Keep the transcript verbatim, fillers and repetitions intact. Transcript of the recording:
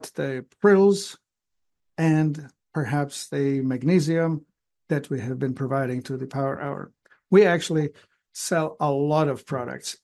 the prills and perhaps the magnesium that we have been providing to the Power Hour. We actually sell a lot of products